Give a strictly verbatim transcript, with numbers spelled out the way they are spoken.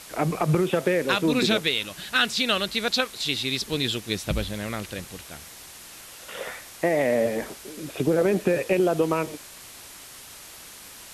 A, a bruciapelo. A subito. bruciapelo. Anzi no, non ti facciamo... Sì, ci rispondi su questa, poi ce n'è un'altra importante. Eh, sicuramente è la domanda